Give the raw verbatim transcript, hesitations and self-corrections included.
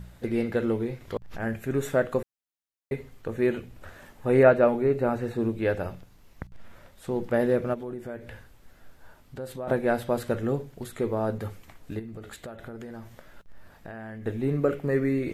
Gain कर लोगे तो एंड फिर उस फैट को तो फिर वही आ जाओगे जहाँ से शुरू किया था। सो so, पहले अपना बॉडी फैट दस बारह के आसपास कर लो, उसके बाद लीन बल्क स्टार्ट कर देना। एंड लीन बल्क में भी